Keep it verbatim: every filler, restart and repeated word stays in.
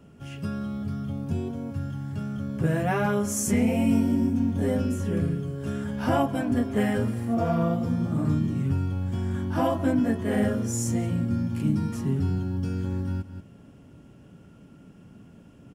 But I'll sing them through, hoping that they'll fall on you, hoping that they'll sink into